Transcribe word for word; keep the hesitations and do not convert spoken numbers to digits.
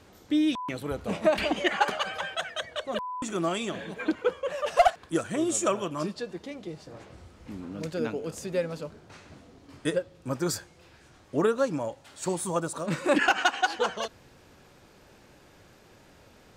ピーやそれやったらしかないやん。いや編集あるからなんちょっとケンケンしてます。もうちょっと落ち着いてやりましょう。え待ってください、俺が今少数派ですか？